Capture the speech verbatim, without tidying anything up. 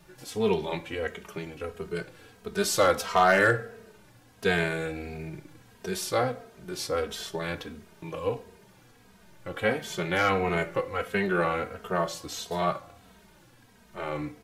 It's a little lumpy. I could clean it up a bit. But this side's higher than this side. This side's slanted low. Okay, so now when I put my finger on it across the slot, um,